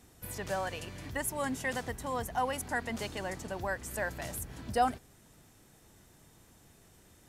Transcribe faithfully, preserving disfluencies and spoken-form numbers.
Stability. This will ensure that the tool is always perpendicular to the work surface. Don't